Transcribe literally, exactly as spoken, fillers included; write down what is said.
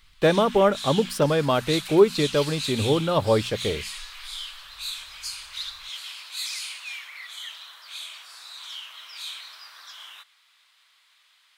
તેમાં પણ અમુક સમય માટે કોઈ ચેતવણી ચિહ્નો ન હોઈ શકે.